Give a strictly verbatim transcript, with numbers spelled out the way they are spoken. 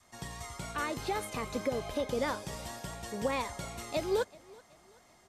I just have to go pick it up. Well, it looks...